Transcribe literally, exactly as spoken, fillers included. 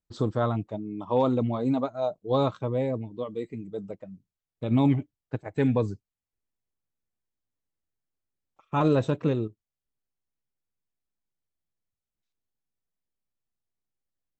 سول فعلا كان هو اللي موعينا بقى ورا خبايا موضوع بريكنج باد ده. كان كانهم قطعتين بازل. حل شكل ال...